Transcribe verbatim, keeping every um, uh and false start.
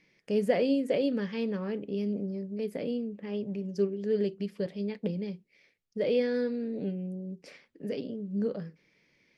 Cái dãy dãy mà hay nói yên những cái dãy hay đi du, du lịch đi phượt hay nhắc đến này. Dãy um, ừm, dãy ngựa.